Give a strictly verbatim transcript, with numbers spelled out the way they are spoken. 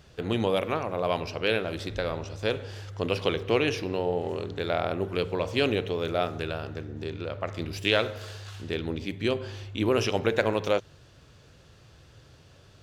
Muy moderna, ahora la vamos a ver en la visita que vamos a hacer, con dos colectores, uno de la núcleo de población y otro de la, de la, de, de la parte industrial del municipio, y bueno, se completa con otras